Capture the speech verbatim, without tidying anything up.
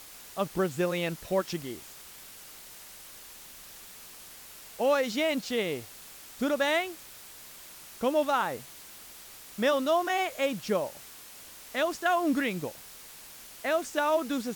of Brazilian Portuguese. Oi, gente! Tudo bem? Como vai? Meu nome é Joe. Eu sou um gringo. Eu sou dos